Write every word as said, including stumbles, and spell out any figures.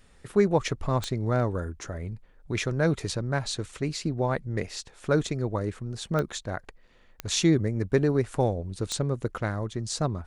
If we watch a passing railroad train, we shall notice a mass of fleecy white mist floating away from the smokestack, assuming the billowy forms of some of the clouds in summer.